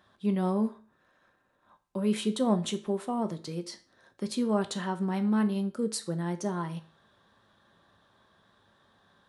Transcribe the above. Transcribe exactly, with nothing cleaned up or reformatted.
You know, or if you don't, your poor father did, that you are to have my money and goods when I die.